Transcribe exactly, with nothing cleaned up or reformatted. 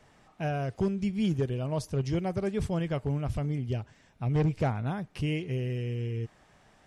eh, condividere la nostra giornata radiofonica con una famiglia americana che eh,